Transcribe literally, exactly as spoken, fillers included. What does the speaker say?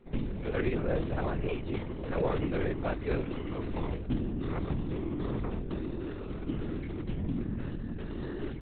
Realize how I hate you. I wonder if I could.